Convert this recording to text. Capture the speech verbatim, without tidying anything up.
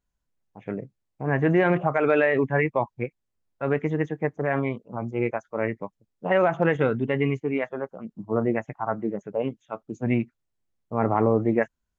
আসলে। হ্যাঁ, যদিও আমি সকালবেলায় উঠারই পক্ষে, তবে কিছু কিছু ক্ষেত্রে আমি রাত জেগে কাজ করারই পক্ষে। যাই হোক, আসলে শো- দুইটা জিনিসেরই আসলে ভালো দিক আছে, খারাপ দিক আছে, তাই না? সবকিছুরই তোমার ভালো দিক আছে,